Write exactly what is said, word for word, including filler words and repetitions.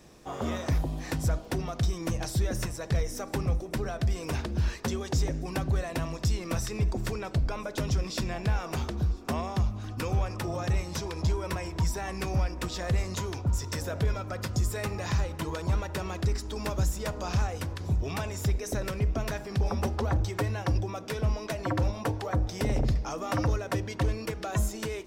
Zakuma kinyi asuya sizaka isapu no kupura binga jiwe che unakwela na mutima sini kufuna kugamba choncho nishina nama uh, no one to arrange you ndiwe my design no one to challenge you sitiza pema but design the high duwa nyama tama text tumwa basi hapa high umani sekesa no nipanga vimbombo crack vena nguma kelo monga ni bombo crack yeah abambola baby twende basi yeah